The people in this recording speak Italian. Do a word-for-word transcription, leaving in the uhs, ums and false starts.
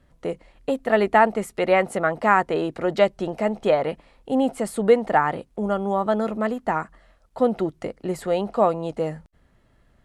e tra le tante esperienze mancate e i progetti in cantiere inizia a subentrare una nuova normalità, con tutte le sue incognite.